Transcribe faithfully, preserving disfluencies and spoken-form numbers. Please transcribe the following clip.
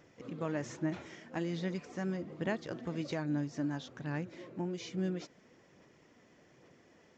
i bolesne, ale jeżeli chcemy brać odpowiedzialność za nasz kraj, my musimy myśleć